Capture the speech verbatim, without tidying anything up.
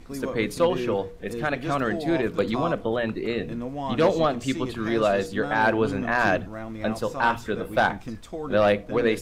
It's a paid social. It's kind of counterintuitive, but you want to blend in. You don't want people to realize your ad was an ad until after the fact. They're like, where they